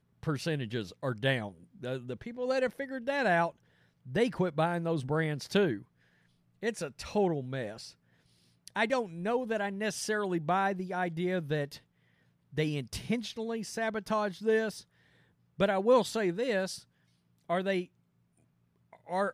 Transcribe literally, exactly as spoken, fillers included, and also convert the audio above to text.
percentages are down. The, the people that have figured that out, they quit buying those brands too. It's a total mess. I don't know that I necessarily buy the idea that they intentionally sabotage this, but I will say this. Are they, are,